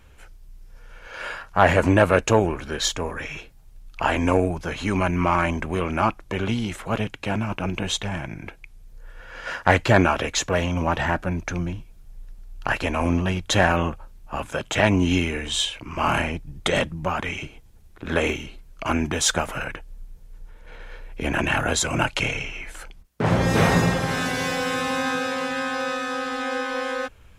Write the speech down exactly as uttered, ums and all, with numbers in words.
I have never told this story. I know the human mind will not believe what it cannot understand. I cannot explain what happened to me. I can only tell of the ten years my dead body lay undiscovered in an Arizona cave.